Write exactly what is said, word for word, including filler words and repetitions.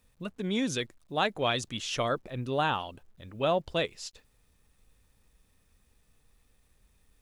Let the music likewise be sharp and loud and well placed.